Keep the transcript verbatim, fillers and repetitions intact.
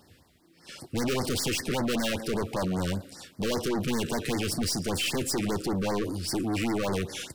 Nebylo to seškrobené, jak to dopadne. Bylo to úplně také, že jsme si to všetci, kdo tu byl, si užívali.